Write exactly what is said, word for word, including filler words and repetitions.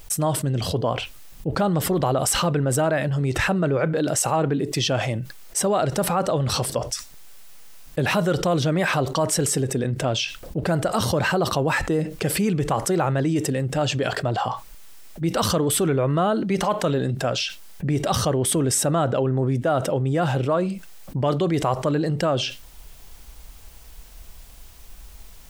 أصناف من الخضار، وكان مفروض على أصحاب المزارع إنهم يتحملوا عبء الأسعار بالاتجاهين سواء ارتفعت أو انخفضت. الحظر طال جميع حلقات سلسلة الإنتاج، وكان تأخر حلقة واحدة كفيل بتعطيل عملية الإنتاج بأكملها. بيتأخر وصول العمال بيتعطل الإنتاج، بيتأخر وصول السماد أو المبيدات أو مياه الري برضو بيتعطل الإنتاج.